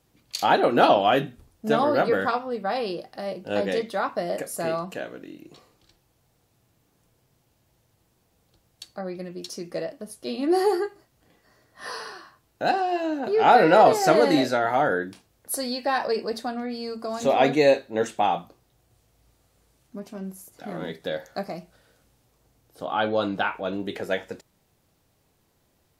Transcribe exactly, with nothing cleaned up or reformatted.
I don't know. I don't no, remember. No, you're probably right. I, okay. I did drop it, Cupcake so... cavity. Are we going to be too good at this game? ah, I don't know. It. Some of these are hard. So you got... Wait, which one were you going so for? So I get Nurse Bob. Which one's That him? One right there. Okay. So I won that one because I got the...